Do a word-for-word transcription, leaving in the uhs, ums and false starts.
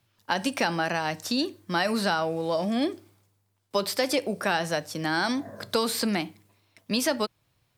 A tí kamaráti majú za úlohu v podstate ukázať nám, kto sme. My sa